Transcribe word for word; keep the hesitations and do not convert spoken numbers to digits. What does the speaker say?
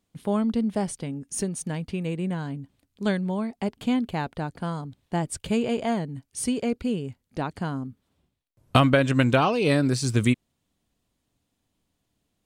Informed investing since nineteen eighty-nine. Learn more at cancap dot com. That's K A N C A P dot com. I'm Benjamin Dolly, and this is the V.